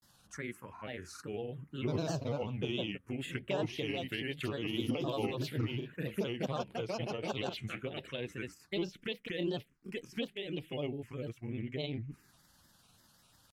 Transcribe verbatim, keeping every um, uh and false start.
trade for high score. Looks on the bullshit bullshit victory. Congratulations, you got close to this. It was Smith getting the Smith getting the final for this one in the game.